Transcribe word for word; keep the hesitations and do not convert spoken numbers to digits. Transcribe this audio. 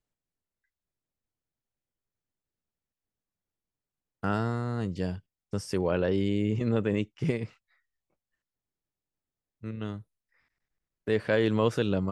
Ah, ya. Entonces igual ahí no tenéis que... No. Dejáis el mouse en la